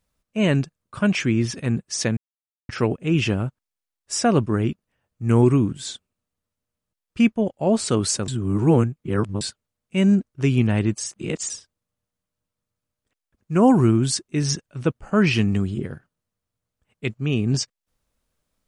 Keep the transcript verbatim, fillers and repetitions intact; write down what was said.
and countries in Central Asia celebrate Nowruz. People also celebrate Nowruz in the United States. Nowruz is the Persian New Year. It means